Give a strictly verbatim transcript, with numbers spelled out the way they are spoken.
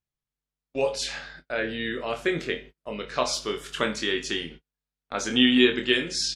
what uh, you are thinking on the cusp of twenty eighteen. As the new year begins,